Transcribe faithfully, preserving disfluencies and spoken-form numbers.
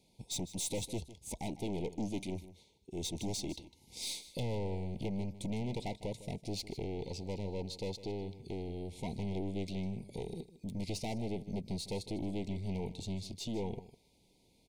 som den største forandring eller udvikling, øh, som du har set? Øh, jamen, du nævner det ret godt faktisk, øh, altså hvad der har været den største øh, forandring eller udvikling. Øh, vi kan starte med, det, med den største udvikling hen over de seneste ti år.